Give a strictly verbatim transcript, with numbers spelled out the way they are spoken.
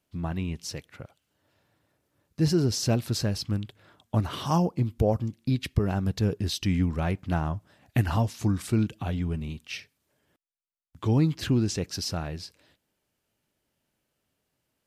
money, et cetera. This is a self-assessment on how important each parameter is to you right now and how fulfilled are you in each. Going through this exercise,